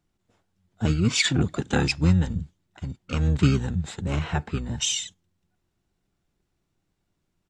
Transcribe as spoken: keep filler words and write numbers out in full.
I used to look at those women and envy them for their happiness.